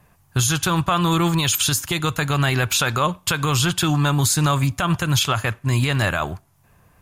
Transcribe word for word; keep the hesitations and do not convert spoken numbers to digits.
Życzę panu również wszystkiego tego najlepszego, czego życzył memu synowi tamten szlachetny jenerał.